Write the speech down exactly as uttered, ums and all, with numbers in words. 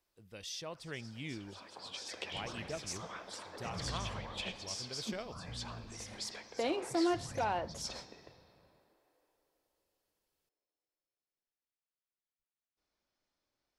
the sheltering you Y E W dot com. Welcome to the show. Thanks so much, Scott.